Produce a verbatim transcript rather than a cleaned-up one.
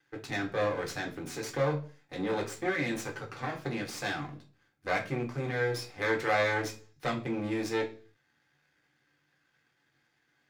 or Tampa or San Francisco, and you'll experience a cacophony of sound. Vacuum cleaners, hair dryers, thumping music.